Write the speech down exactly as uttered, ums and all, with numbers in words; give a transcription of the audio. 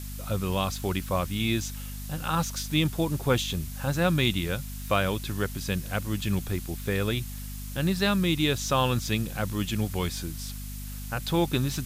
over the last forty-five years and asks the important question, has our media failed to represent Aboriginal people fairly, and is our media silencing Aboriginal voices? Our talk in this